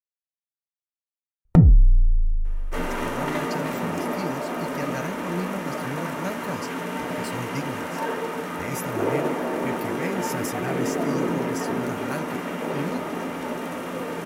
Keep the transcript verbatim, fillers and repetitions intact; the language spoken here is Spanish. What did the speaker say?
Será vestido con vestidura blanca y otro